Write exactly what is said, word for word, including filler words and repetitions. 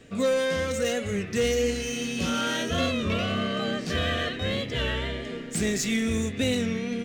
Grows every day. My love grows every day. Since you've been